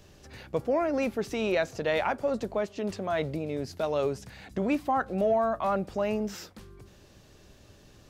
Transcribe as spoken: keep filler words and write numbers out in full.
Before I leave for C E S today, I posed a question to my D-News fellows. Do we fart more on planes?